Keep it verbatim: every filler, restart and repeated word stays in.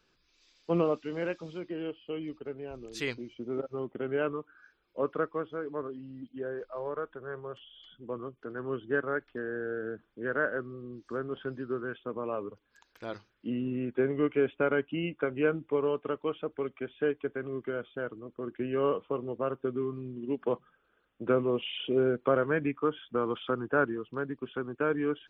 Bueno, la primera cosa es que yo soy ucraniano, sí. Soy ciudadano ucraniano. Otra cosa, bueno, y, y ahora tenemos, bueno, tenemos guerra, que guerra en pleno sentido de esta palabra. Claro. Y tengo que estar aquí también por otra cosa, porque sé que tengo que hacer, ¿no? Porque yo formo parte de un grupo de los eh, paramédicos, de los sanitarios, médicos sanitarios